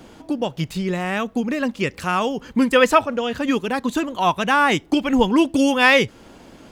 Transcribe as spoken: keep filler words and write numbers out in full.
กูบอกกี่ทีแล้วกูไม่ได้รังเกียจเขามึงจะไปเช่าคอนโดให้เขาอยู่ก็ได้กูช่วยมึงออกก็ได้กูเป็นห่วงลูกกูไง